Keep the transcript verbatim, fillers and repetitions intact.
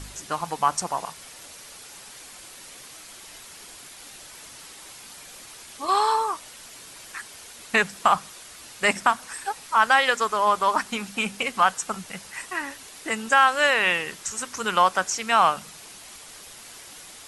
너 한번 맞춰봐봐. 와, 대박. 내가 안 알려줘도 너가 이미 맞췄네. 된장을 두 스푼을 넣었다 치면